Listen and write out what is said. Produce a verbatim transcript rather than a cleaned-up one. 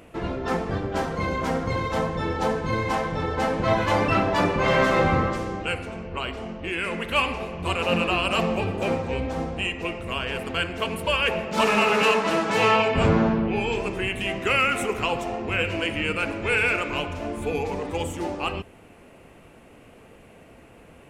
Left, right, here we come. Da-da-da-da-da, boom, boom, boom. People cry as the band comes by. Da-da-da-da-da, boom. All the pretty girls look out when they hear that we're about. For of course you un-